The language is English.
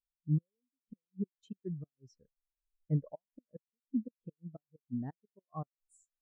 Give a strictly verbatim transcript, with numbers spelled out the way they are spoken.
Merlin became his chief advisor, and also assisted the king by his magical arts.